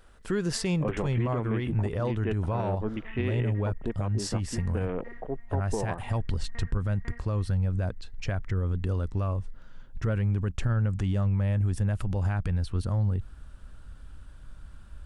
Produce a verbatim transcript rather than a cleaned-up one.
Through the scene between Marguerite and the elder Duval, Lena wept unceasingly, and I sat helpless to prevent the closing of that chapter of idyllic love, dreading the return of the young man whose ineffable happiness was only